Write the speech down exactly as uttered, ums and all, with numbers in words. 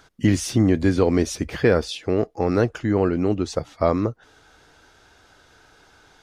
Il signe désormais ses créations en incluant le nom de sa femme.